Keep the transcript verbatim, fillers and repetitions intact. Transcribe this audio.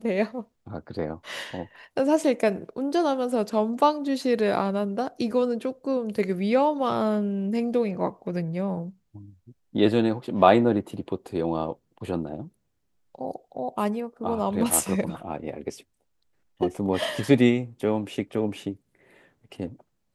같아요. 아, 그래요? 어, 사실 약간 운전하면서 전방 주시를 안 한다? 이거는 조금 되게 위험한 행동인 것 같거든요. 음. 예전에 혹시 마이너리티 리포트 영화 보셨나요? 어, 어, 아니요. 그건 아, 안 그래요? 아, 봤어요. 그렇구나. 아, 예, 알겠습니다. 아무튼 뭐 기술이 조금씩 조금씩 이렇게